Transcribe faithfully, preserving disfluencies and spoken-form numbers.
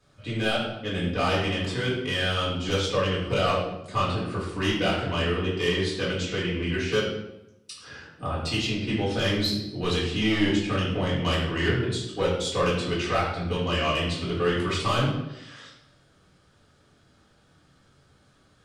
that and then diving into it and just starting to put out content for free back in my early days, demonstrating leadership, uh, teaching people things was a huge turning point in my career. It's what started to attract and build my audience for the very first time.